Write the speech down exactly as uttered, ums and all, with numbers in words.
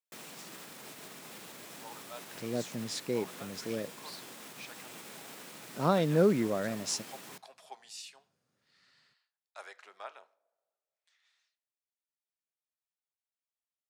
to let them escape from his lips. I know you are innocent.